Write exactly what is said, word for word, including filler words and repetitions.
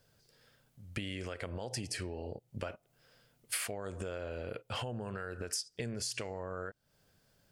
be like a multi-tool, but for the homeowner that's in the store,